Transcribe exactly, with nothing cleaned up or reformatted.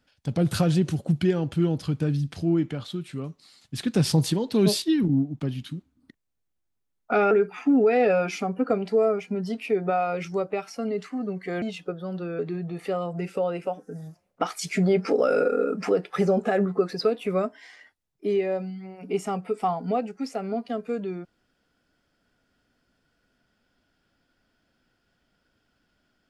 t'as pas le trajet pour couper un peu entre ta vie pro et perso, tu vois. Est-ce que t'as ce sentiment toi aussi ou, ou pas du tout? Euh, le coup, ouais, euh, je suis un peu comme toi. Je me dis que bah je vois personne et tout, donc euh, j'ai pas besoin de, de, de faire d'efforts, d'efforts particuliers pour euh, pour être présentable ou quoi que ce soit, tu vois. Et, euh, et c'est un peu, enfin moi du coup ça me manque un peu de